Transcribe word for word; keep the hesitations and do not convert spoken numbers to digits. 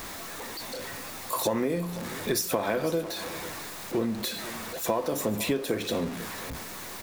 Kromme ist verheiratet und Vater von vier Töchtern.